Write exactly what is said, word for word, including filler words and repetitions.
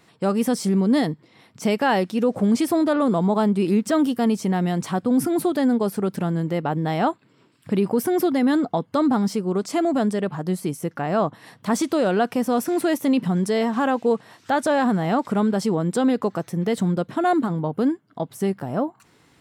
여기서 질문은 제가 알기로 공시송달로 넘어간 뒤 일정 기간이 지나면 자동 승소되는 것으로 들었는데 맞나요? 그리고 승소되면 어떤 방식으로 채무 변제를 받을 수 있을까요? 다시 또 연락해서 승소했으니 변제하라고 따져야 하나요? 그럼 다시 원점일 것 같은데 좀 더 편한 방법은 없을까요?